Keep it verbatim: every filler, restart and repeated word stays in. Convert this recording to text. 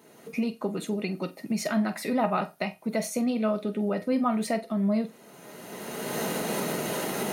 liikuvusuuringut, mis annaks ülevaate, kuidas seni loodud uued võimalused on mõjutanud